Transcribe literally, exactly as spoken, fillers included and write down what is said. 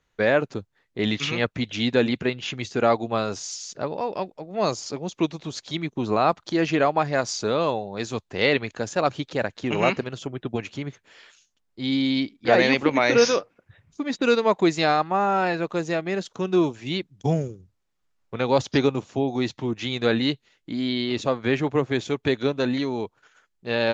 Roberto, ele Uhum. tinha pedido ali para a gente misturar algumas, al- al- algumas, alguns produtos químicos lá, porque ia gerar uma reação exotérmica, sei lá o que que era aquilo lá, Uhum. também não sou muito bom de química. E, e Já nem aí eu fui lembro mais. misturando, fui misturando uma coisinha a mais, uma coisinha a menos, quando eu vi, bum! O negócio pegando fogo e explodindo ali, e só vejo o professor pegando ali